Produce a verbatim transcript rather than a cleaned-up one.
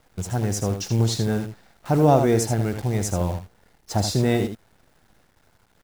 산에서 주무시는 하루하루의 삶을 통해서 자신의